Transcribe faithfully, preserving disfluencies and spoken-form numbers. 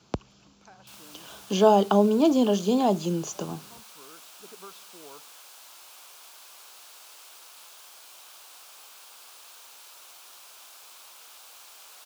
жаль а у меня день рождения одиннадцатого